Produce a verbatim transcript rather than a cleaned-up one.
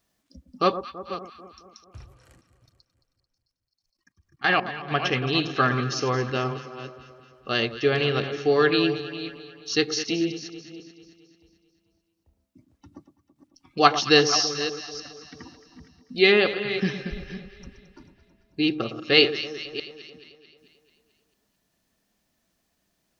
Up. I don't know how much I need for a new sword though. Like, do I need like forty? sixty? Watch this. Yep. Leap of faith.